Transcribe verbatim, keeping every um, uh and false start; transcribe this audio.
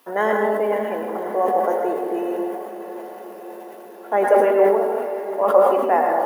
หน้านี้ก็ยังเห็นทำตัวปกติดีใครจะไปรู้ว่าเขาคิดแบบ